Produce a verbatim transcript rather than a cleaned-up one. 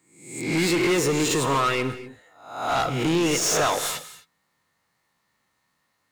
music is, in Nietzsche's mind, uh, being itself.